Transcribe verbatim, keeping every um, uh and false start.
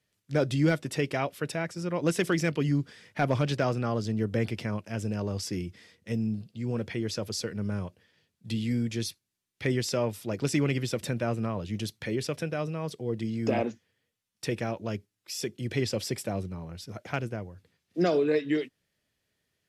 Now, do you have to take out for taxes at all? Let's say, for example, you have one hundred thousand dollars in your bank account as an L L C and you want to pay yourself a certain amount. Do you just pay yourself, like, let's say you want to give yourself ten thousand dollars. You just pay yourself ten thousand dollars, or do you is, take out like, six, you pay yourself six thousand dollars? How does that work? No, that you're,